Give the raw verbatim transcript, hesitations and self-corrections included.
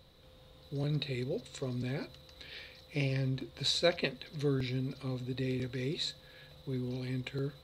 one table from that. And the second version of the database, we will enter